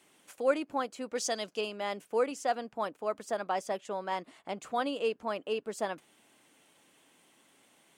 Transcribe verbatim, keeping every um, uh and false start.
forty point two percent of gay men, forty-seven point four percent of bisexual men, and twenty-eight point eight percent of